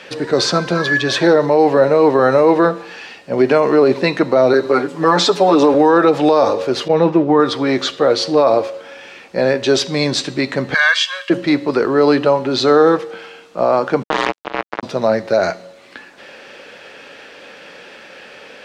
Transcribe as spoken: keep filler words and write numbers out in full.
It's because sometimes we just hear them over and over and over, and we don't really think about it. But merciful is a word of love. It's one of the words we express love. And it just means to be compassionate to people that really don't deserve uh, compassion, something like that.